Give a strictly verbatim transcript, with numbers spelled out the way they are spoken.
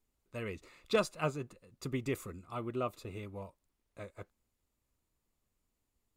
There is. Just as a, to be different, I would love to hear what a, a